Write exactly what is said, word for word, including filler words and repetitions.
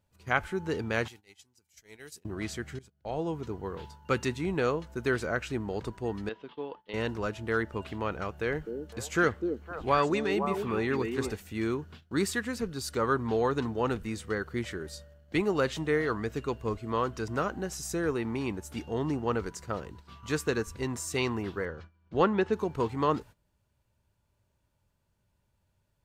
captured the imaginations of trainers and researchers all over the world. But did you know that there's actually multiple mythical and legendary Pokemon out there? It's true. While we may be familiar with just a few, researchers have discovered more than one of these rare creatures. Being a legendary or mythical Pokemon does not necessarily mean it's the only one of its kind, just that it's insanely rare. One mythical Pokemon